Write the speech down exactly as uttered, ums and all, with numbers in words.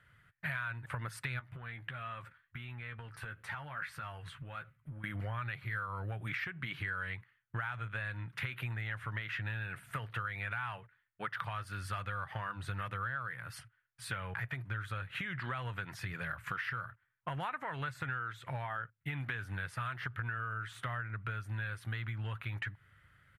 And from a standpoint of being able to tell ourselves what we want to hear or what we should be hearing, rather than taking the information in and filtering it out, which causes other harms in other areas. So I think there's a huge relevancy there for sure. A lot of our listeners are in business, entrepreneurs, started a business, maybe looking to